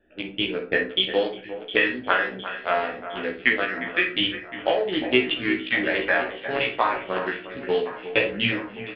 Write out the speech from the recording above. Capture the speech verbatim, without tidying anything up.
thinking of ten people, ten times um, you know two hundred fifty only gets you to about twenty-five hundred people that you